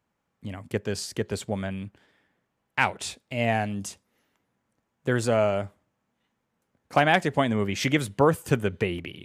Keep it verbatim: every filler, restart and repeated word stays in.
you know, get this get this woman out. And there's a climactic point in the movie. She gives birth to the baby,